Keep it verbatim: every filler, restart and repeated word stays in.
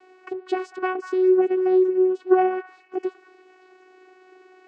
Could just about see where the lanes were, but